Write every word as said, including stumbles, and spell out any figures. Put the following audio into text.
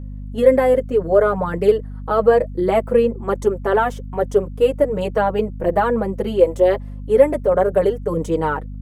இரண்டாயிரத்தி ஓராம் ஆண்டில் அவர் லேக்ரீன் மற்றும் தலாஷ் மற்றும் கேதன் மேத்தாவின் பிரதான் மந்திரி என்ற இரண்டு தொடர்களில் தோன்றினார்.